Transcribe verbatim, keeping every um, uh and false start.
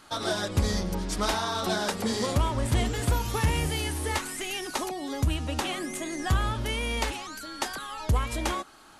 Smile at me, smile at me. We're always living so crazy and sexy and cool, and we begin to love it. Watching all